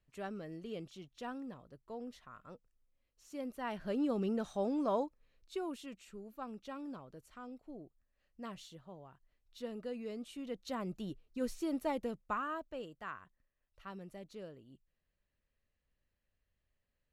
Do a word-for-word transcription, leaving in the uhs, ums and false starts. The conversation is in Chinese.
专门炼制樟脑的工厂。现在很有名的红楼就是储放樟脑的仓库。那时候啊，整个园区的占地有现在的八倍大。他们在这里